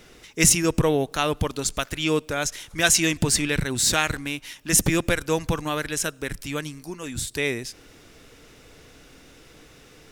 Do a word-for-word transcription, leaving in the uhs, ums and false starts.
He sido provocado por dos patriotas, me ha sido imposible rehusarme, les pido perdón por no haberles advertido a ninguno de ustedes.